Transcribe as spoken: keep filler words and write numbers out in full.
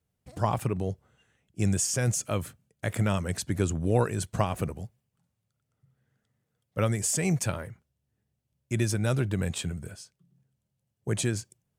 profitable in the sense of economics because war is profitable. But on the same time, it is another dimension of this, which is